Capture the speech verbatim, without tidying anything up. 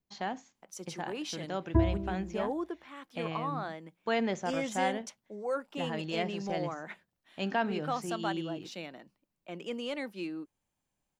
esa, sobre todo primera infancia, eh, pueden desarrollar las habilidades sociales. En cambio, si